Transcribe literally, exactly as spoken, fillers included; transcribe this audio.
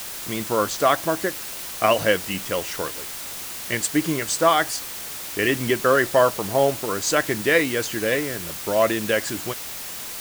mean for our stock market? I'll have details shortly. And speaking of stocks, they didn't get very far from home for a second day yesterday, and the broad indexes went